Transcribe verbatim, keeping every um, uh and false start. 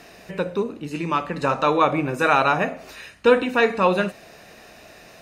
तक तो easily market जाता हुआ अभी नजर आ रहा है। Thirty five thousand